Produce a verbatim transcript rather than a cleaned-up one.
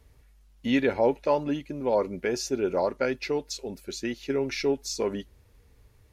Ihre Hauptanliegen waren besserer Arbeitsschutz und Versicherungsschutz sowie